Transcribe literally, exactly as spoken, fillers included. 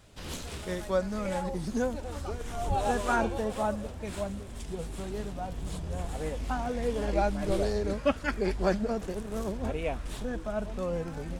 Que cuando una niña se parte, cuando, que cuando yo soy el vacuna, alegre bandolero, que cuando te robo, María, reparto el dinero.